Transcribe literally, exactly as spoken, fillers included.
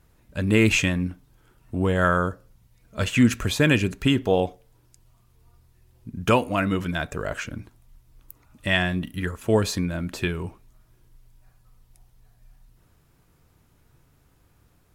a nation where a huge percentage of the people don't want to move in that direction, and you're forcing them to.